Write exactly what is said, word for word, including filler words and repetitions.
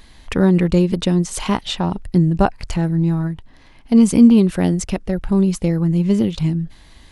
or under David Jones's hat shop in the Buck Tavern yard, and his Indian friends kept their ponies there when they visited him.